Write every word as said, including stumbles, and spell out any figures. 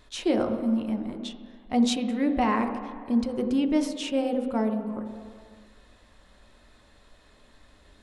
chill in the image, and she drew back into the deepest shade of Gardencourt.